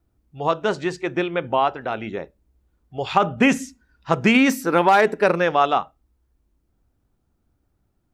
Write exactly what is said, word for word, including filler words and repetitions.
محدث جس کے دل میں بات ڈالی جائے، محدث حدیث روایت کرنے والا،